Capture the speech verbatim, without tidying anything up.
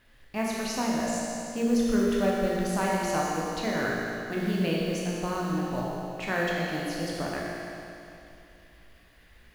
As for Silas, he was proved to have been beside himself with terror when he made his abominable charge against his brother.